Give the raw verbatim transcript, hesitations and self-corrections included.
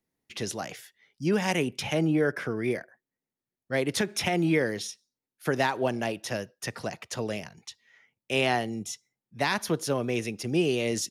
his life. You had a ten-year career, right? It took ten years for that one night to to click, to land. And that's what's so amazing to me is